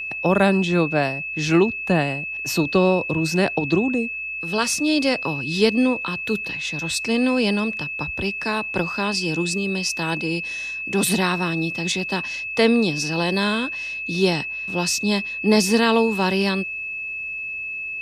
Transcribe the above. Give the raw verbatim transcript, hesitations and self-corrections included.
oranžové, žluté. Jsou to různé odrůdy? Vlastně jde o jednu a tutéž rostlinu, jenom ta paprika prochází různými stádii dozrávání, takže ta temně zelená je vlastně nezralou variantou.